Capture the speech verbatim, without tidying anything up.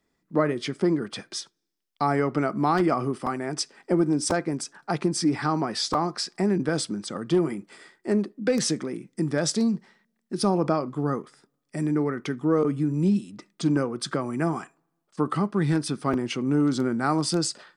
right at your fingertips. I open up my Yahoo Finance, and within seconds, I can see how my stocks and investments are doing. And basically, investing is all about growth. And in order to grow, you need to know what's going on. For comprehensive financial news and analysis,